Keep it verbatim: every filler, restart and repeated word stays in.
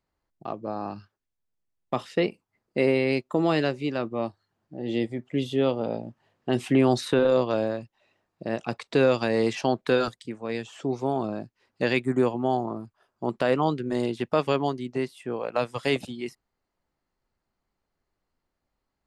Ah bah, parfait. Et comment est la vie là-bas? J'ai vu plusieurs euh, influenceurs, euh, euh, acteurs et chanteurs qui voyagent souvent euh, et régulièrement euh, en Thaïlande, mais j'ai pas vraiment d'idée sur la vraie vie.